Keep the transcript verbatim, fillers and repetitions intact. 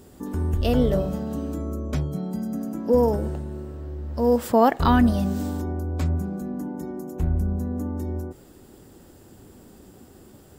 yellow. O. O for onion.